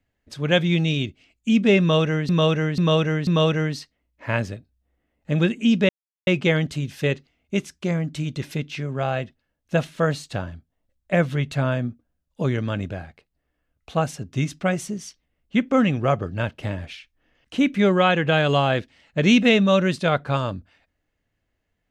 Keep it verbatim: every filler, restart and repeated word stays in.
It's whatever you need. eBay Motors, Motors, Motors, Motors has it. And with eBay Guaranteed Fit, it's guaranteed to fit your ride the first time, every time, or your money back. Plus, at these prices, you're burning rubber, not cash. Keep your ride or die alive at ebay motors dot com.